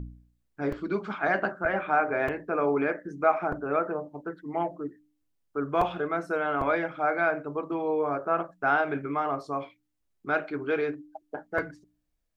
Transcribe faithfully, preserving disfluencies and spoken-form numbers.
هيفيدوك في حياتك في اي حاجه. يعني انت لو لعبت سباحه، انت دلوقتي لو اتحطيت في موقف في البحر مثلا او اي حاجه، انت برضو هتعرف تتعامل بمعنى صح. مركب غرقت، تحتاج